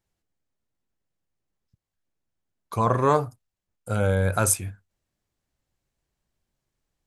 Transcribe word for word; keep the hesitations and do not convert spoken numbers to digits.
قارة آه، آسيا.